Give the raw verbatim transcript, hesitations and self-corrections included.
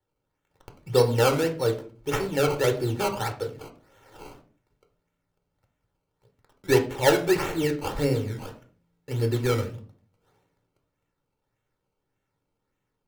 the moment, like, this is most likely what happened. You'll probably see it change in the beginning.